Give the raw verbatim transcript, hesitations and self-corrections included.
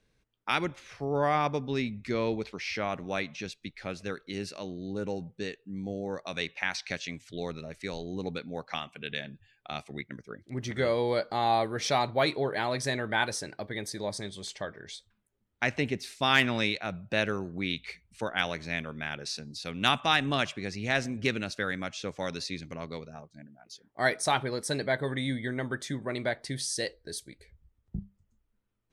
I would probably go with Rachaad White just because there is a little bit more of a pass-catching floor that I feel a little bit more confident in uh, for week number three. Would you go uh, Rachaad White or Alexander Mattison up against the Los Angeles Chargers? I think it's finally a better week for Alexander Mattison. So not by much because he hasn't given us very much so far this season, but I'll go with Alexander Mattison. All right, Soppy, let's send it back over to you. Your number two running back to sit this week.